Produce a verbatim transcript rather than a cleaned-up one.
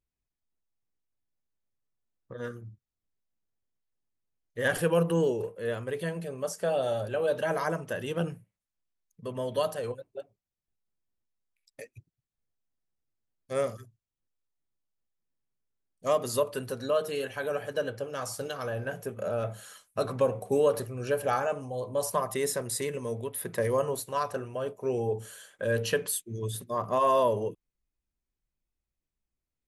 آه. يا اخي برضو امريكا يمكن ماسكه لو يدرع العالم تقريبا بموضوع تايوان ده. اه اه بالظبط. انت دلوقتي الحاجه الوحيده اللي بتمنع الصين على انها تبقى اكبر قوه تكنولوجيه في العالم م- مصنع تي اس ام سي اللي موجود في تايوان، وصناعه المايكرو آه، تشيبس، وصناعه اه